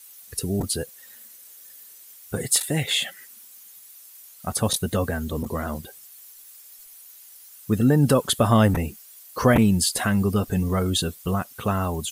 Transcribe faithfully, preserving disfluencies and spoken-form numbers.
towards it. But it's fish. I toss the dog end on the ground. With lindocks behind me, cranes tangled up in rows of black clouds